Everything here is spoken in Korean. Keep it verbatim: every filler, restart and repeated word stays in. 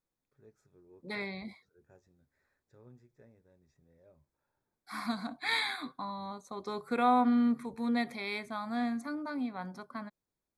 플렉스블 워킹 네. 을 가지는 좋은 직장에 다니시네요. 어, 저도 그런 부분에 대해서는 상당히 만족하는